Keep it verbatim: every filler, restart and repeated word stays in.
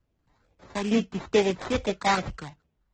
Салют, ты что, вообще какашка?